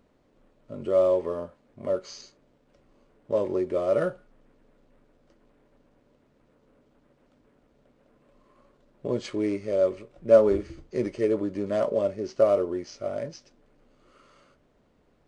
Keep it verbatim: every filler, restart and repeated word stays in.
and draw over Mark's lovely daughter, which we have, now we've indicated we do not want his daughter resized.